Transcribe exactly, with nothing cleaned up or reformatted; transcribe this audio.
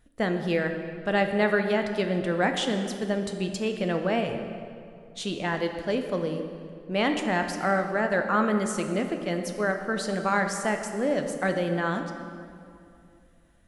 them here, but I've never yet given directions for them to be taken away," she added playfully. "Man-traps are of rather ominous significance where a person of our sex lives, are they not?"